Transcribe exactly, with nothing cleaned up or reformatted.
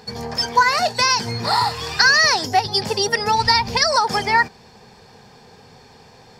Why, I bet... I bet you could even roll that hill over there